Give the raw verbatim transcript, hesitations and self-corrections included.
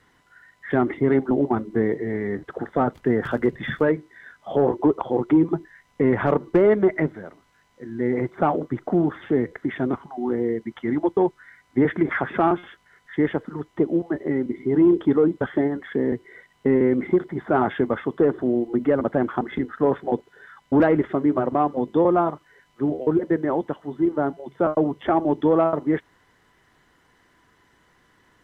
שהמחירים לאומן בתקופת חגי תשרי חורג, חורגים הרבה מעבר להיצע וביקוש כפי שאנחנו מכירים אותו, ויש לי חשש שיש אפילו תאום מחירים, כי לא ייתכן שמחיר טיסה שבשוטף הוא מגיע ל-מאתיים חמישים שלוש מאות, אולי לפעמים ארבע מאות דולר, והוא עולה במאות אחוזים והממוצע הוא תשע מאות דולר, ויש